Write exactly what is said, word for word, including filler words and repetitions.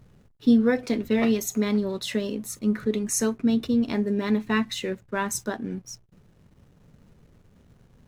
He worked at various manual trades, including soap making and the manufacture of brass buttons.